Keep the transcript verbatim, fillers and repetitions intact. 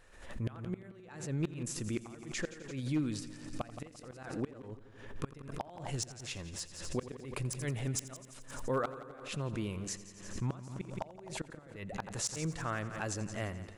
not merely as a means to be arbitrarily used by this or that will, but in all his actions, whether they concern himself or other rational beings, must be always regarded at the same time as an end.